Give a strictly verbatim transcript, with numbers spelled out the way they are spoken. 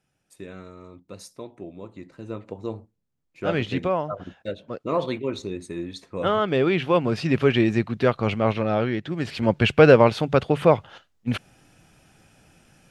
C'est un passe-temps pour moi qui est très important. Tu Ah, vois, mais je avec la dis pas, hein. guitare, le clash. Moi- Non, non, je rigole, c'est c'est juste Non, quoi. mais oui, je vois, moi aussi, des fois, j'ai les écouteurs quand je marche dans la rue et tout, mais ce qui m'empêche pas d'avoir le son pas trop fort. Une